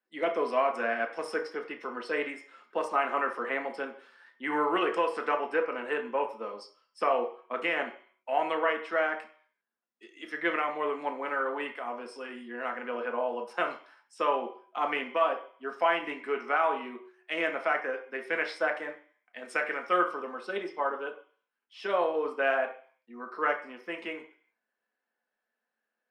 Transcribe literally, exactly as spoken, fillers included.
You got those odds at plus six fifty for Mercedes, plus nine hundred for Hamilton. You were really close to double dipping and hitting both of those. So, again, on the right track, if you're giving out more than one winner a week, obviously you're not going to be able to hit all of them. So, I mean, but you're finding good value, and the fact that they finished second and second and third for the Mercedes part of it shows that you were correct in your thinking.